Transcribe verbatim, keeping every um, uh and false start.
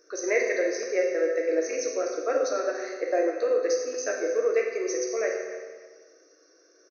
Kas Energiatariisi idiettevõtte, kelle seisukohast võib aru saada, et ainult turudest piisab ja turu tekkimiseks pole